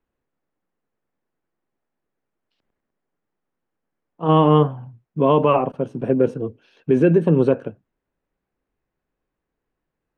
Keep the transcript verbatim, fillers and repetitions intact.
اه اه اه بعرف ارسم، بحب ارسم أوي. بالذات دي في المذاكره.